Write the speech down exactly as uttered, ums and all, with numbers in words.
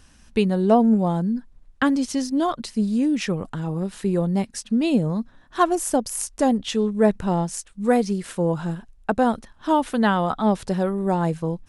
been a long one, and it is not the usual hour for your next meal, have a substantial repast ready for her about half an hour after her arrival.